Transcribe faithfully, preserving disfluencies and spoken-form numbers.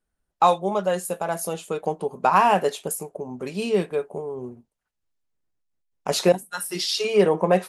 Alguma das separações foi conturbada, tipo assim, com briga, com... As crianças assistiram? Como é que